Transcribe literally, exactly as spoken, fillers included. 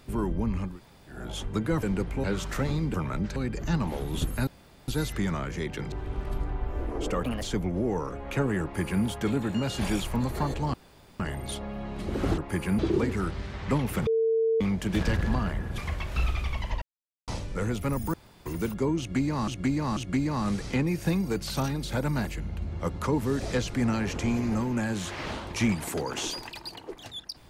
For one hundred years, the government has trained government animals as espionage agents. Starting in the Civil War, carrier pigeons delivered messages from the front lines. Pigeon, later, dolphin, to detect mines. There has been a breakthrough that goes beyond, beyond, beyond anything that science had imagined. A covert espionage team known as G-Force.